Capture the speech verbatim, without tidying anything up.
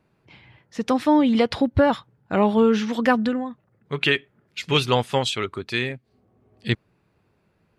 Cet enfant, il a trop peur. Alors, euh, je vous regarde de loin. Ok. Je pose l'enfant sur le côté. Et